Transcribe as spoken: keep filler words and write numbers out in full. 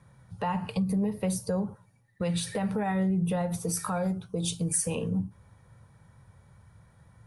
back into Mephisto, which temporarily drives the Scarlet Witch insane.